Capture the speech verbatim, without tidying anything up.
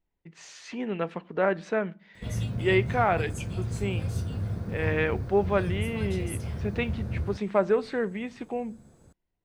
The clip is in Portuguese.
medicina na faculdade, sabe? E aí, cara, tipo assim, é, o povo ali, você tem que, tipo assim, fazer o serviço e com,